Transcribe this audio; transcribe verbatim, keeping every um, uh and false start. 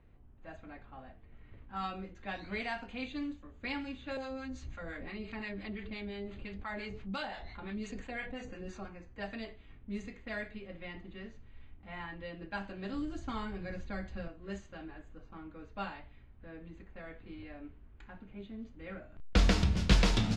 That's what I call it. Um, it's got great applications for family shows, for any kind of entertainment, kids' parties, but I'm a music therapist, and this song has definite music therapy advantages. And in about the middle of the song, I'm going to start to list them as the song goes by, the music therapy um, applications thereof.